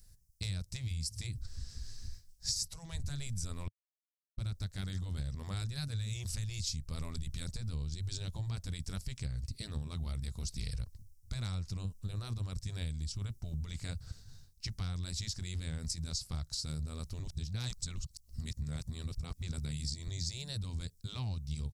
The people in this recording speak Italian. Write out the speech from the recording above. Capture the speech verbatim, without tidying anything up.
e attivisti strumentalizzano per attaccare il governo, ma al di là delle infelici parole di Piantedosi bisogna combattere i trafficanti e non la Guardia Costiera. Peraltro Leonardo Martinelli su Repubblica ci parla e ci scrive, anzi da Sfax, dalla dove l'odio